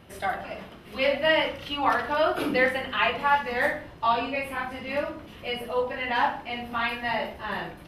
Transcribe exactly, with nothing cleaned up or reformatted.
Start with the Q R code. There's an iPad there. All you guys have to do is open it up and find the um,